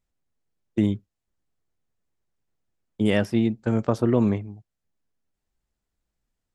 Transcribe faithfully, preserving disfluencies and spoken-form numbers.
Sí, y así te me pasó lo mismo.